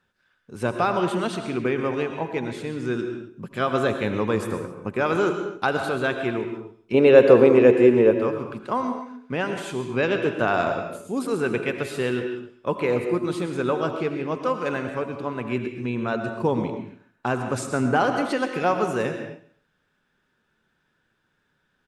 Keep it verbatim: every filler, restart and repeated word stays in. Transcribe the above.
זה הפעם הראשונה שכאילו באים ואומרים, אוקיי, נשים זה בקרב הזה, כן, לא בהיסטוריה. בקרב הזה, עד עכשיו זה היה כאילו, היא נראית טוב, היא נראית, היא נראית טוב, ופתאום מיאנג שוברת את הדפוס הזה בקטע של, אוקיי, האבקות נשים זה לא רק כי הן נראות טוב, אלא הן יכולות לתרום נגיד מימד קומי. אז בסטנדרטים של הקרב הזה,